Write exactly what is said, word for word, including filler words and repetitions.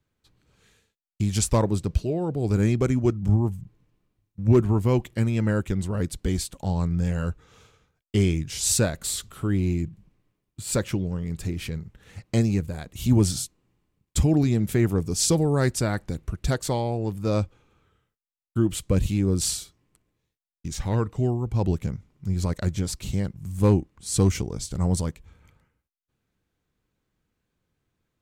He just thought it was deplorable that anybody would re- would revoke any Americans' rights based on their age, sex, creed, sexual orientation, any of that. He was totally in favor of the Civil Rights Act that protects all of the groups, but he was he's hardcore Republican. He's like, I just can't vote socialist. And I was like,